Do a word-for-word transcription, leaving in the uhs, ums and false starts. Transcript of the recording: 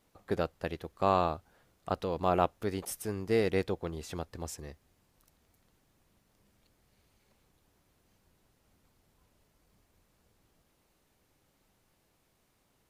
パックだったりとか、あとまあラップに包んで冷凍庫にしまってますね。